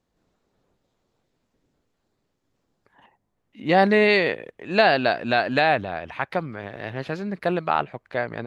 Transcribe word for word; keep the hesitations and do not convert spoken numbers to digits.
يعني لا لا لا لا لا الحكم، احنا مش عايزين نتكلم بقى على الحكام يعني.